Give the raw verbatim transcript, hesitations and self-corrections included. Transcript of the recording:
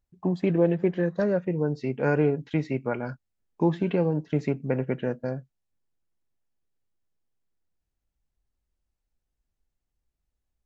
To seat benefit रहता है या फिर वन सीट, अरे थ्री सीट वाला? टू सीट या वन थ्री सीट बेनिफिट रहता है?